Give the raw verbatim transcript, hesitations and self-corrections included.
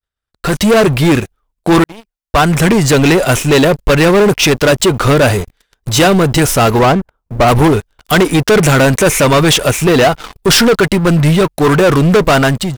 खथियार गिर कोरडी पानझडी जंगले असलेल्या पर्यावरण क्षेत्राचे घर आहे, ज्यामध्ये सागवान, बाभूळ आणि इतर झाडांचा समावेश असलेल्या उष्णकटिबंधीय कोरड्या रुंद पानांची